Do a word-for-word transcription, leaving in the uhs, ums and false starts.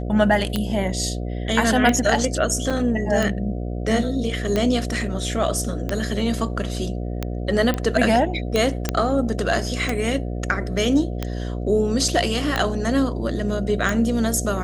وما بلاقيهاش ايوه انا عشان ما عايزه بتبقاش اقولك اصلا ده ده اللي خلاني افتح المشروع اصلا، ده اللي خلاني افكر فيه. ان انا بتبقى في بجد. حاجات اه بتبقى في حاجات عجباني ومش لاقياها، او ان انا لما بيبقى عندي مناسبة